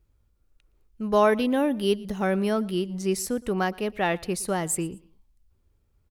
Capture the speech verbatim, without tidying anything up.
বৰদিনৰ গীত ধৰ্মীয় গীত যীচু তোমাকে প্ৰাৰ্থিছো আজি